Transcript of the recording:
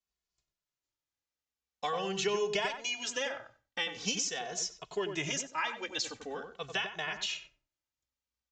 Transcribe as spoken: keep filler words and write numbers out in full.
Our own Joe Gagne was there, and he says, according to his eyewitness report of that match,